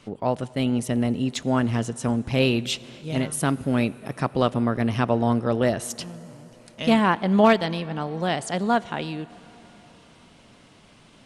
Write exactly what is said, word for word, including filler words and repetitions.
all the things, and then each one has its own page, yeah. and at some point a couple of them are going to have a longer list. And yeah, and more than even a list. I love how you